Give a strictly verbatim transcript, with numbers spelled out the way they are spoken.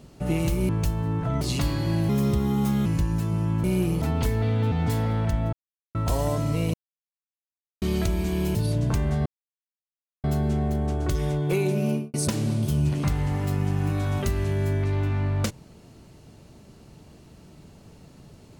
Perdi homens, eis-me aqui.